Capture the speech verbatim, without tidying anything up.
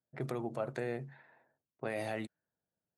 que preocuparte, pues al